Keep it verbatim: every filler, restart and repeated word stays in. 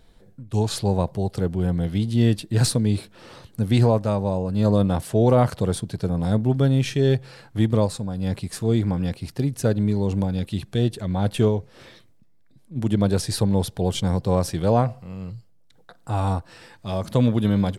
doslova potrebujeme vidieť. Ja som ich vyhľadával nielen na fórach, ktoré sú tie teda najobľúbenejšie. Vybral som aj nejakých svojich, mám nejakých tridsať, Miloš má nejakých päť a Maťo bude mať asi so mnou spoločného toho asi veľa. Mm. A, a k tomu budeme mať